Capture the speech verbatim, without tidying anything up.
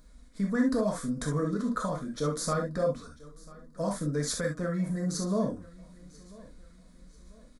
He went often to her little cottage outside Dublin. Often they spent their evenings alone.